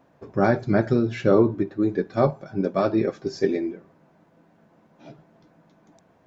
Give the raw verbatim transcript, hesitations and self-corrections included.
Bright metal showed between the top and the body of the cylinder.